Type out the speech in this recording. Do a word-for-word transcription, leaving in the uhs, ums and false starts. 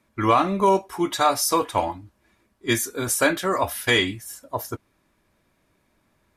Luangwa Puta Soton is a center of faith of the